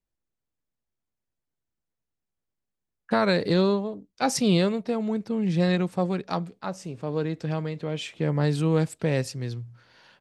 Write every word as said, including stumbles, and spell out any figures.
Cara, eu, assim, eu não tenho muito um gênero favorito. Assim, favorito realmente eu acho que é mais o F P S mesmo.